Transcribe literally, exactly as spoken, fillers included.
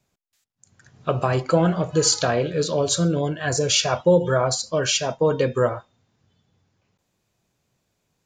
A bicone of this style is also known as a chapeau bras or chapeau de bras.